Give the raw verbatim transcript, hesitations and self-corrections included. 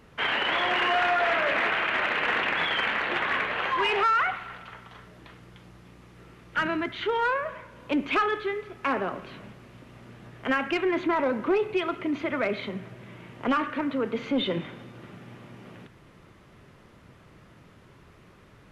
Sweetheart, I'm a mature, intelligent adult. And I've given this matter a great deal of consideration. And I've come to a decision.